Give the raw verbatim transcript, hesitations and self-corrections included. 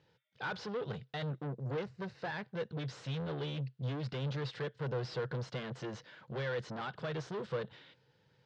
Absolutely, and w with the fact that we've seen the league use Dangerous Trip for those circumstances where it's not quite a slew foot